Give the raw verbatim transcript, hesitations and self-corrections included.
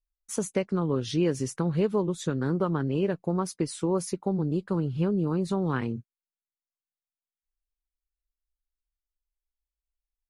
Essas tecnologias estão revolucionando a maneira como as pessoas se comunicam em reuniões online.